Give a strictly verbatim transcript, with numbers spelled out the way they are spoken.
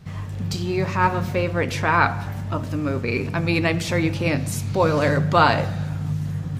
Do you have a favorite trap of the movie? I mean, I'm sure you can't spoiler, but...